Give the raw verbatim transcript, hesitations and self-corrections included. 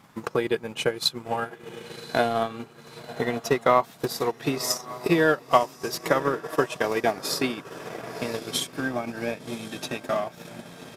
complete it and then show you some more. Um, you're going to take off this little piece here off this cover. First you got to lay down the seat, and there's a screw under it you need to take off.